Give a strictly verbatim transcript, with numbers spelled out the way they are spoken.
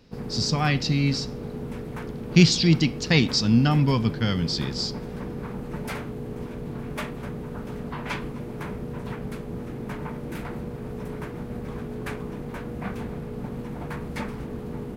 societies. History dictates a number of occurrences.